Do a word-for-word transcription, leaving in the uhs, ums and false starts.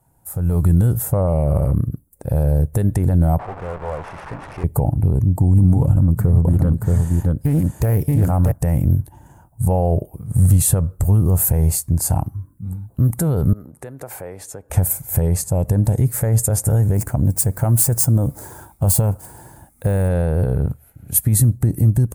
få lukket ned for øh, den del af Nørrebrogade, hvor Existenskirkegården, du ved, den gule mur, når man kører forbi den, kører forbi den. En dag i ramadanen, hvor vi så bryder fasten sammen. Mm. Du ved, dem der faster kan faste, og dem der ikke faster er stadig velkomne til at komme, sætte sig ned, og så øh, spise en bid, en bid